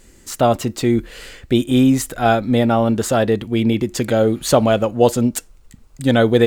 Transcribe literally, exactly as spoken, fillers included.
started to be eased, uh, me and Alan decided we needed to go somewhere that wasn't, you know, within